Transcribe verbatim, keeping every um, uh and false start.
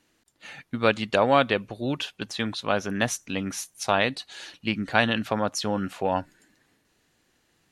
Über die Dauer der Brut- beziehungsweise Nestlingszeit liegen keine Informationen vor.